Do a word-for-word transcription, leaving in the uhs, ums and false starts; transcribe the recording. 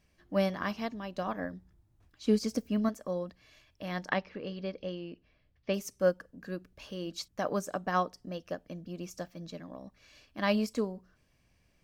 When I had my daughter, she was just a few months old, and I created a Facebook group page that was about makeup and beauty stuff in general. And I used to